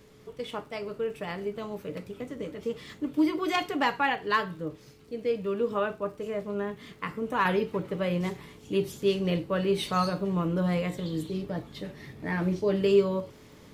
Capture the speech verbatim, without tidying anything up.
প্রত্যেক সপ্তাহে একবার করে ট্রায়াল দিতাম, ও এটা ঠিক আছে তো, এটা ঠিক, মানে পুজো পুজো একটা ব্যাপার লাগতো। কিন্তু এই ডলু হওয়ার পর থেকে এখন আর, এখন তো আরই পড়তে পারি না, লিপস্টিক নেল পলিশ সব এখন বন্ধ হয়ে গেছে, বুঝতেই পারছো। আমি পড়লেই ও